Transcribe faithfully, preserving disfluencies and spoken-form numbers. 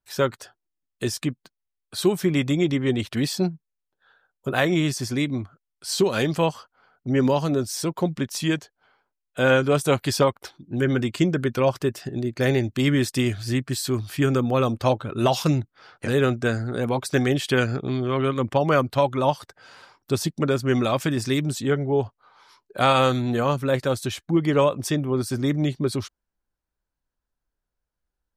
gesagt, es gibt so viele Dinge, die wir nicht wissen. Und eigentlich ist das Leben so einfach. Wir machen uns so kompliziert. Äh, du hast auch gesagt, wenn man die Kinder betrachtet, die kleinen Babys, die sie bis zu vierhundert Mal am Tag lachen. Ja. Nicht? Und der erwachsene Mensch, der ein paar Mal am Tag lacht, da sieht man, dass wir im Laufe des Lebens irgendwo ähm, ja, vielleicht aus der Spur geraten sind, wo das Leben nicht mehr so